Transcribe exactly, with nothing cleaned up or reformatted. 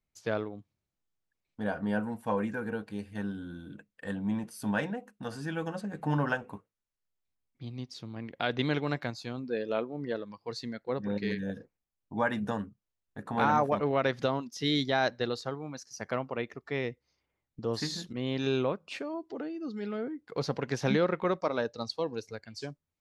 este álbum. Mira, mi álbum favorito creo que es el, el Minutes to Midnight. No sé si lo conoces, es como uno blanco. Minutes to Mind- Ah, dime alguna canción del álbum y a lo mejor sí me acuerdo porque... Eh, What It Done. Es como de la Ah, más What, famosa. What I've Done. Sí, ya, de los álbumes que sacaron por ahí, creo que Sí, sí. dos mil ocho, por ahí, dos mil nueve. O sea, porque salió, recuerdo, para la de Transformers, la canción.